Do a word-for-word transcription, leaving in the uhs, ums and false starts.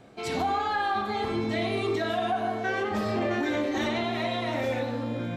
Toiled in danger.